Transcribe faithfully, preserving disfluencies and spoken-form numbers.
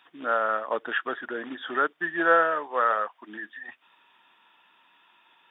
آتش‌بسی دائمی صورت بگیره و خونریزی